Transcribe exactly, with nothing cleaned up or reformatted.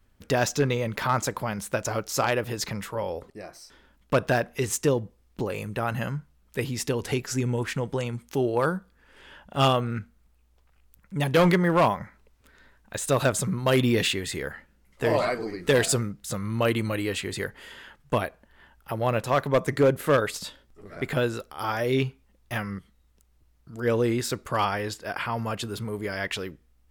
destiny and consequence that's outside of his control. Yes. But that is still blamed on him, that he still takes the emotional blame for. Um, now, don't get me wrong. I still have some mighty issues here. There's, oh, I believe There's that. some some mighty, mighty issues here. But I want to talk about the good first, okay. because I am really surprised at how much of this movie I actually